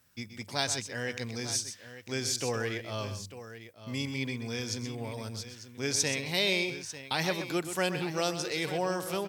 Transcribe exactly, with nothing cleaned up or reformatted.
The, the classic Eric and Liz Liz story of me meeting Liz in New Orleans. Liz saying, "Hey, I have a good friend who runs a horror film